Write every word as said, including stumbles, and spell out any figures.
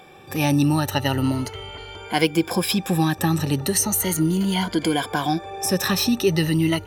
et animaux à travers le monde. Avec des profits pouvant atteindre les deux cent seize milliards de dollars par an, ce trafic est devenu la